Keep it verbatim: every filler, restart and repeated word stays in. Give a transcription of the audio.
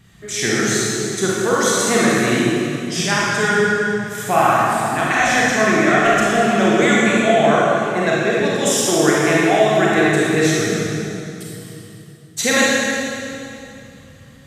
Scriptures to First Timothy chapter five. Now, as you're turning there, I'd like to let you know where we are in the biblical story and all of redemptive history. Timothy